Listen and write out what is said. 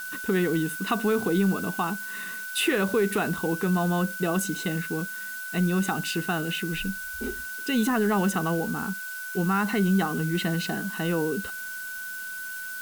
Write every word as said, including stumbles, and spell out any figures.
特别有意思，他不会回应我的话，却会转头跟猫猫聊起天，说哎，你又想吃饭了是不是？这一下就让我想到我妈，我妈她已经养了于闪闪还有